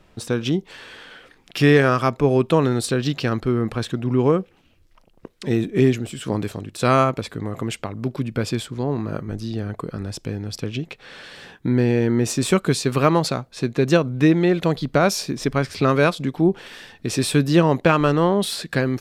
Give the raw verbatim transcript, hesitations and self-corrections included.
nostalgie, qui est un rapport au temps, la nostalgie qui est un peu presque douloureux. Et, et je me suis souvent défendu de ça, parce que moi, comme je parle beaucoup du passé souvent, on m'a, m'a dit qu'il y a un, un aspect nostalgique. Mais, mais c'est sûr que c'est vraiment ça. C'est-à-dire d'aimer le temps qui passe, c'est, c'est presque l'inverse du coup. Et c'est se dire en permanence, c'est quand même